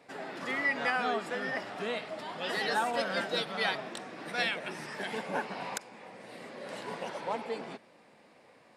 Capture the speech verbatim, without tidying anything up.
Do your nose. No, your dick. Yeah, just stick your dick and be like, bam. One thing.